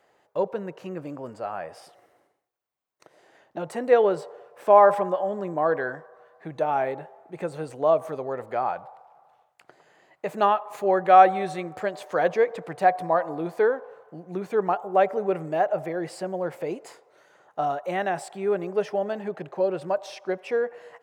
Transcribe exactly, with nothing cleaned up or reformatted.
opened the King of England's eyes. Now, Tyndale was far from the only martyr who died because of his love for the Word of God. If not for God using Prince Frederick to protect Martin Luther, Luther likely would have met a very similar fate. Uh, Anne Askew, an English woman who could quote as much scripture